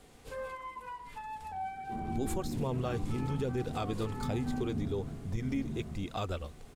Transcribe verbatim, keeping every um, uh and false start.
Bofors মামলায় হিন্দুজাদের আবেদন খারিজ করে দিল দিল্লির একটি আদালত।